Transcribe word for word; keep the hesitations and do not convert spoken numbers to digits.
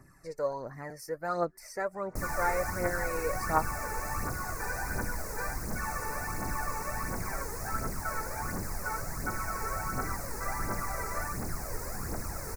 Digital has developed several proprietary software.